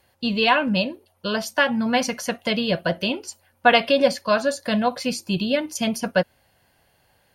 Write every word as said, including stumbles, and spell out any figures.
Idealment, l'Estat només acceptaria patents per a aquelles coses que no existirien sense patents.